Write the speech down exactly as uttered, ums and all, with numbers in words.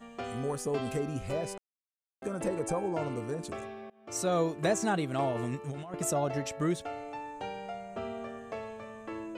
more so than K D has. It's going to take a toll on him eventually. So that's not even all of them. Well, Marcus Aldridge, Bruce